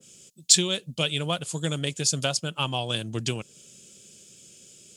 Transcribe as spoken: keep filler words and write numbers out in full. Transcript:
to it, but you know what? If we're going to make this investment, I'm all in. We're doing it.